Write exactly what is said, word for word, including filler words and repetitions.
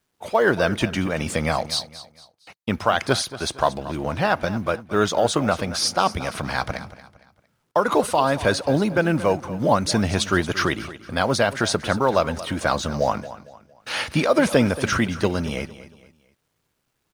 require them to do anything else. In practice, this probably won't happen, but there is also nothing stopping it from happening. Article five has only been invoked once in the history of the treaty, and that was after September eleventh, two thousand one. The other thing that the treaty delineates